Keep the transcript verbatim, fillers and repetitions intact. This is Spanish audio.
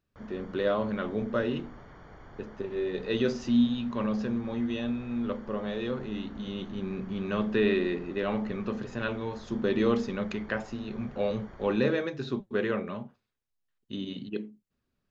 este, empleados en algún país, este, ellos sí conocen muy bien los promedios y, y- y- y no te, digamos que no te ofrecen algo superior, sino que casi un- o, un- o levemente superior, ¿no? Y,